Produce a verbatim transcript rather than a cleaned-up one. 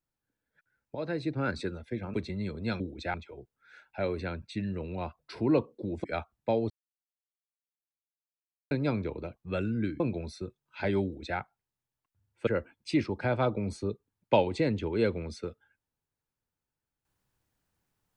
茅台集团现在非常不仅仅有酿五家酒，还有像金融啊，除了股份啊，包酿酒的文旅公司还有五家，分是技术开发公司、保健酒业公司、